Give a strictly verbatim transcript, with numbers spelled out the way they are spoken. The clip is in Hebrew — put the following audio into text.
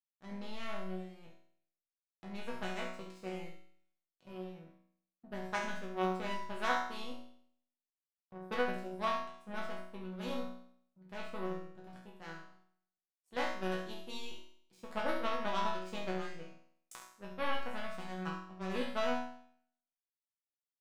אני, אני זוכרת שבאחד מהשבועות שחזרתי, אפילו בשבוע עצמו שעשיתי מילואים, מתישהו פתחתי את הסלאק וראיתי שקרו דברים נורא מרגשים במנדי. זה לא היה כזה משנה מה, אבל היו דברים